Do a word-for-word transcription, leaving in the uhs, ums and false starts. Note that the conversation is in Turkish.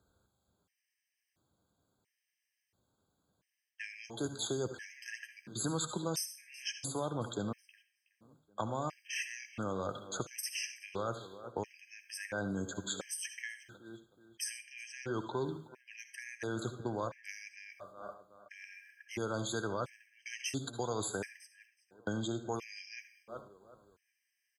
Şey yapıyor. Bizim ışıklar var makinenin ama yapmıyorlar. Çok var. O gelmiyor çok şey. Okul evde okulu var. Öğrencileri var. İlk orada sayı. Öncelik orada var.